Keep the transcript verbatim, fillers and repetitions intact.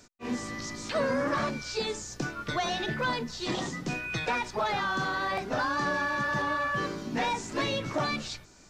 Crunches when it crunches. That's why I love Nestle Crunch.